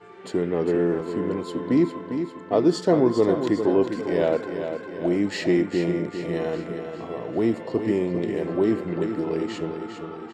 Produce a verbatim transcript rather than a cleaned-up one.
to another few minutes with Beef. Uh, this time we're going to take a look at wave shaping and uh, wave clipping and wave manipulation.